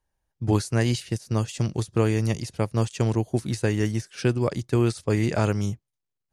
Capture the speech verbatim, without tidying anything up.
Błysnęli świetnością uzbrojenia i sprawnością ruchów i zajęli skrzydła i tyły swojej armii.